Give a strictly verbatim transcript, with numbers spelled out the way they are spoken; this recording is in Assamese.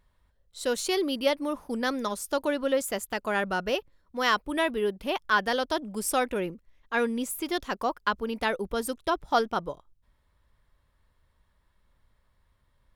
ছ'চিয়েল মিডিয়াত মোৰ সুনাম নষ্ট কৰিবলৈ চেষ্টা কৰাৰ বাবে মই আপোনাৰ বিৰুদ্ধে আদালতত গোচৰ তৰিম আৰু নিশ্চিত থাকক আপুনি তাৰ উপযুক্ত ফল পাব।